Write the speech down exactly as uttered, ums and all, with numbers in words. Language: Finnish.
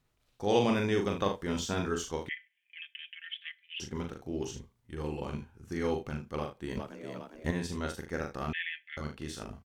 Kolmannen niukan tappion Sanders koki kuusikymmentäkuusi, jolloin The Open pelattiin ensimmäistä kertaa neljän päivän kisana.